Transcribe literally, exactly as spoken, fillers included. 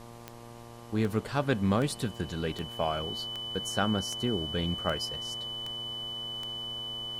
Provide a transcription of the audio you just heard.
We have recovered most of the deleted files, but some are still being processed.